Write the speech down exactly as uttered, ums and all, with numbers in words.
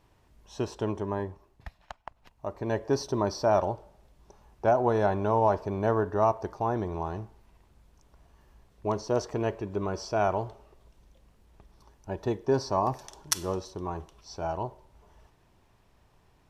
system to my, I'll connect this to my saddle. That way I know I can never drop the climbing line. Once that's connected to my saddle, I take this off, it goes to my saddle.